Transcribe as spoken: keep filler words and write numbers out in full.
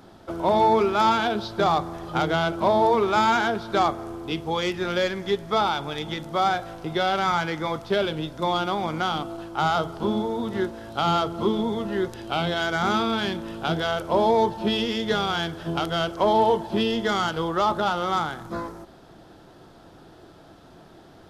Old livestock, I got old livestock. These poor agents let him get by. When he get by, he got on. They gonna tell him he's going on now. I fooled you, I fooled you. I got iron, I got old pig iron. I got old pig iron to rock out of line.